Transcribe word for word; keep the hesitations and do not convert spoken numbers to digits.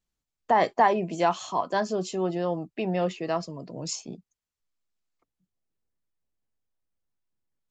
待待遇比较好，但是其实我觉得我们并没有学到什么东西。